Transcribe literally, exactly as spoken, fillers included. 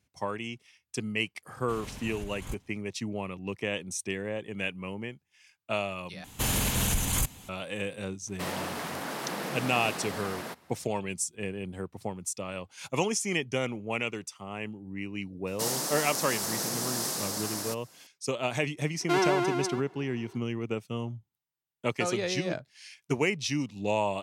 party to make her feel like the thing that you want to look at and stare at in that moment. Um, yeah. Uh, as a, a nod to her performance and, and her performance style. I've only seen it done one other time really well. Or I'm sorry, in recent memory, uh, really well. So uh, have you have you seen The Talented Mister Ripley? Are you familiar with that film? Okay, oh, so yeah, Jude, yeah, yeah. the way Jude Law